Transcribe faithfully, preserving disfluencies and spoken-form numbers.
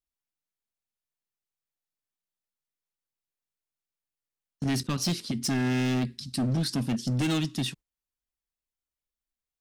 Des sportifs qui te, qui te boostent, en fait, qui te donnent envie de te suivre.